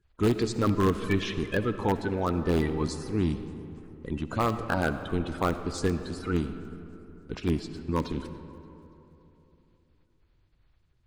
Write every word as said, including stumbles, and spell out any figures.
Greatest number of fish he ever caught in one day was three, and you can't add twenty-five percent to three. At least, not if